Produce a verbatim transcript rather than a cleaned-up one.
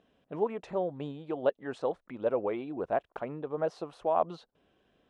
And will you tell me you'll let yourself be led away with that kind of a mess of swabs?